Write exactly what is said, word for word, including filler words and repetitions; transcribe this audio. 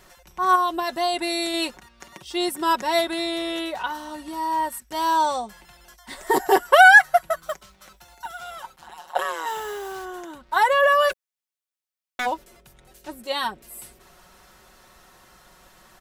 Oh, my baby. She's my baby. Oh, yes, Belle. I don't know what. Let's dance.